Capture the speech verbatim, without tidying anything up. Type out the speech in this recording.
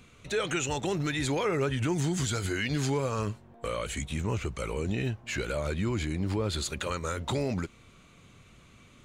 que je rencontre me disent « Oh là là, dis donc, vous, vous avez une voix, hein !» Alors effectivement, je peux pas le renier. Je suis à la radio, j'ai une voix, ce serait quand même un comble.